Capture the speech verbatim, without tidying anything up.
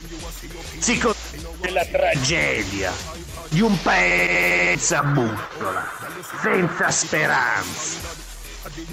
Si con la tragedia di un paese a buttula, senza speranza.